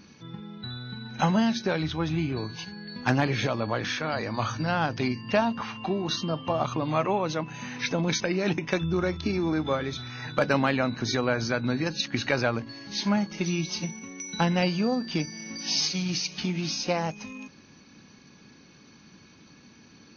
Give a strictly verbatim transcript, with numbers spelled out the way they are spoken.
А мы остались возле елки. Она лежала большая, мохнатая, и так вкусно пахло морозом, что мы стояли, как дураки, и улыбались. Потом Аленка взялась за одну веточку и сказала: «Смотрите, а на елке сиськи висят».